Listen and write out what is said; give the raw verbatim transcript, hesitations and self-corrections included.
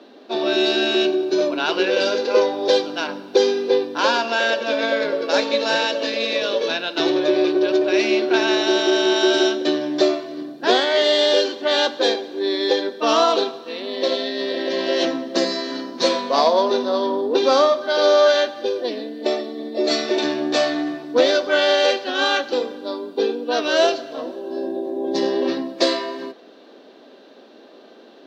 When, when I left home tonight, I lied to her like he lied to him, and I know it just ain't right. There is a trap that we're falling in, falling over, we both know it's a sin. We'll break the hearts of those who love us more.